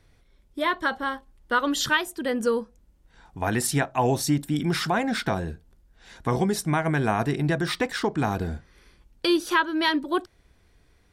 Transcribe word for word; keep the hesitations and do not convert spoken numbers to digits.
Ja, Papa, warum schreist du denn so? Weil es hier aussieht wie im Schweinestall. Warum ist Marmelade in der Besteckschublade? Ich habe mir ein Brot